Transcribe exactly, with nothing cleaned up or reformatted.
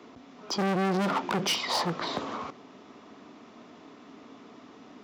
телевизор включи секс